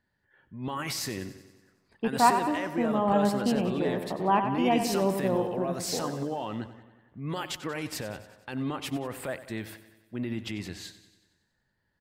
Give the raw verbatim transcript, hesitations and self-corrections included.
My sin and the sin of every other person that's ever lived needed something, or rather someone, much greater and much more effective. We needed Jesus.